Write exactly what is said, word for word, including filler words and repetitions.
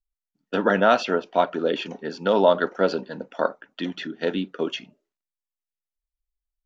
The rhinoceros population is no longer present in the park due to heavy poaching.